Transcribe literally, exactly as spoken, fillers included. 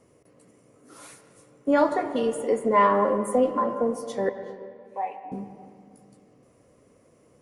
The altarpiece is now in Saint Michael's Church, Brighton.